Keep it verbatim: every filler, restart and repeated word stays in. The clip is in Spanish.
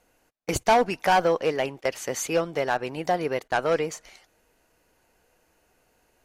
Está ubicado en la intersección de la Avenida Libertadores